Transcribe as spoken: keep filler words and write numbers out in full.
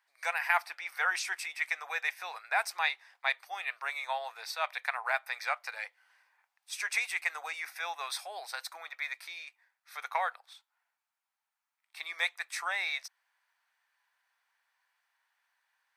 going to have to be very strategic in the way they fill them. That's my, my point in bringing all of this up to kind of wrap things up today. Strategic in the way you fill those holes. That's going to be the key for the Cardinals. Can you make the trades